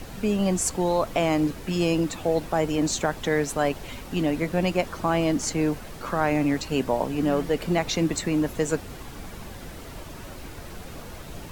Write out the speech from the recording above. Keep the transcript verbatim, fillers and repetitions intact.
being in school and being told by the instructors, like, you know, you're going to get clients who cry on your table, you know, the connection between the physical